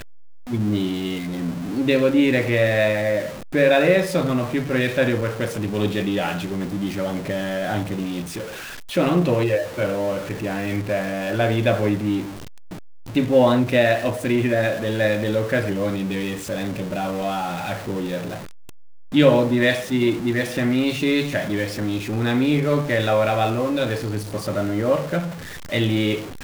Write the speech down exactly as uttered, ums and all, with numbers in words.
Quindi devo dire che per adesso sono più proiettario per questa tipologia di viaggi, come ti dicevo anche, anche all'inizio. Ciò non toglie, però effettivamente la vita poi ti, ti può anche offrire delle, delle occasioni, devi essere anche bravo a, a coglierle. Io ho diversi, diversi amici, cioè diversi amici, un amico che lavorava a Londra, adesso si è spostato a New York e lì